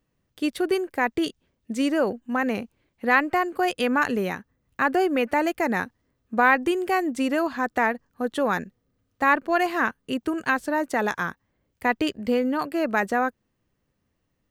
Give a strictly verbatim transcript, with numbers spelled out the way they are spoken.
ᱠᱤᱪᱷᱩ ᱫᱤᱱ ᱠᱟᱹᱴᱤᱡ ᱡᱤᱨᱟᱹᱣ ᱢᱟᱱᱮ ᱨᱟᱱᱴᱟᱱ ᱠᱚᱭ ᱮᱢᱟᱜ ᱞᱮᱭᱟ, ᱟᱫᱚᱭ ᱢᱮᱛᱟᱞᱮ ᱠᱟᱱᱟ ᱵᱟᱨᱫᱤᱱ ᱜᱟᱱ ᱡᱤᱨᱟᱹᱣ ᱦᱟᱛᱟᱲ ᱚᱪᱚᱣᱟᱱ, ᱛᱟᱨᱯᱚᱨᱮ ᱦᱟᱜ ᱤᱛᱩᱱ ᱟᱥᱲᱟᱭ ᱪᱟᱞᱟᱜᱼᱟ, ᱠᱟᱹᱴᱤᱡ ᱰᱷᱮᱨᱧᱚᱜ ᱜᱮ ᱵᱟᱡᱟᱣ